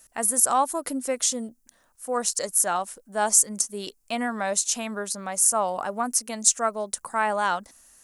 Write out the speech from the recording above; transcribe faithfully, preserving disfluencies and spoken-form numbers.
As this awful conviction forced itself thus into the innermost chambers of my soul, I once again struggled to cry aloud,